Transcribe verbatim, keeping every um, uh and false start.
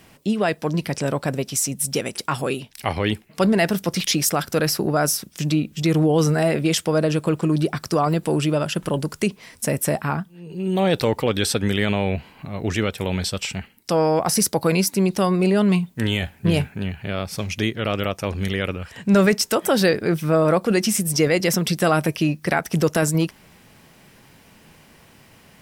é ypsilon podnikateľ roka dvetisícdeväť. Ahoj. Ahoj. Poďme najprv po tých číslach, ktoré sú u vás vždy, vždy rôzne. Vieš povedať, že koľko ľudí aktuálne používa vaše produkty cca? No je to okolo desať miliónov užívateľov mesačne. To asi spokojný s týmito miliónmi? Nie, nie, nie. Ja som vždy rád rátal v miliardách. No veď toto, že v roku dvetisícdeväť ja som čítala taký krátky dotazník.